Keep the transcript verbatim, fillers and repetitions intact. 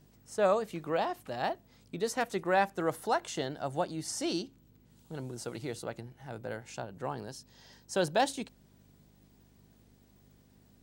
So if you graph that, you just have to graph the reflection of what you see. I'm going to move this over here so I can have a better shot at drawing this. So as best you can,